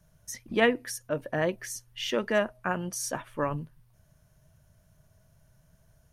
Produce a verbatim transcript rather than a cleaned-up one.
yolks of eggs, sugar and saffron.